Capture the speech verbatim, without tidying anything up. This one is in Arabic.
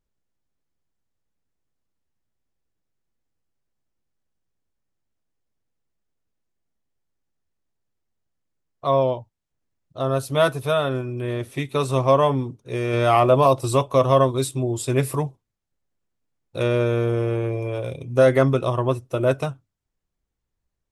اه، انا سمعت فعلا ان في كذا هرم، آه، على ما اتذكر هرم اسمه سنفرو، آه، ده جنب الاهرامات الثلاثة.